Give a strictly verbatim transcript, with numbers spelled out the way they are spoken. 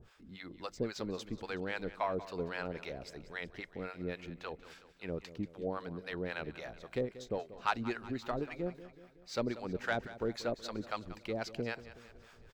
you let's say with some of those people, they ran their cars till they ran out of gas. They ran, keep running the engine till, you know, to keep warm, and then they ran out of gas. Okay, so how do you get it restarted again? Somebody, when the traffic breaks up, somebody comes with a gas can,